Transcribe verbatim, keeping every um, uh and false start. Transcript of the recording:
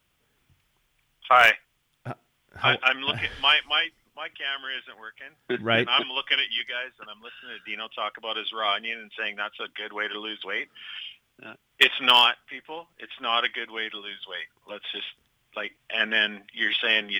Hi. Uh, I, I'm looking. My, my my camera isn't working. Right. And I'm looking at you guys, and I'm listening to Dino talk about his raw onion and saying that's a good way to lose weight. Uh, it's not, people. It's not a good way to lose weight. Let's just like. And then you're saying you